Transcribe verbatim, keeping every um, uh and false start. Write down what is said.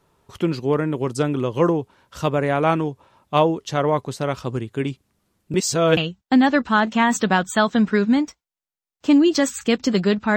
پښتون ژغورنې غورځنګ له غړو خبريالانو او چارواکو سره خبرې کړي. Hey, another podcast about self-improvement? Can we just skip to the good part?